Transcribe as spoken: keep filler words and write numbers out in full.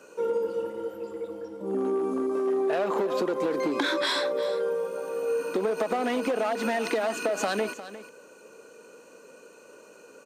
ऐ खूबसूरत लड़की, तुम्हें पता नहीं कि राजमहल के आसपास आने